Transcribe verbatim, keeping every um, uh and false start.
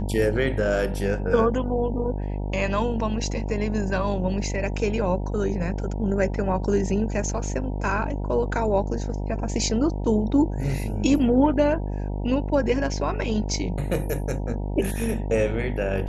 Que é verdade, aham. Todo mundo, é, não vamos ter televisão, vamos ter aquele óculos, né? Todo mundo vai ter um óculosinho que é só sentar e colocar o óculos, você já tá assistindo tudo e Uhum. muda no poder da sua mente. É verdade.